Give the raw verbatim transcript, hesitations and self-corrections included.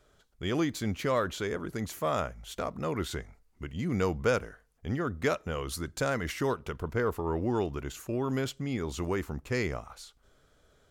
The elites in charge say everything's fine, stop noticing, but you know better. And your gut knows that time is short to prepare for a world that is four missed meals away from chaos.